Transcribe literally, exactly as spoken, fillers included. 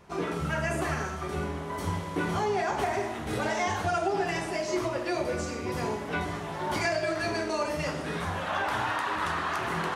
How'd that sound? Oh yeah, okay. When a, when a woman asks say she want to do it with you, you know, you gotta do a little bit more than this.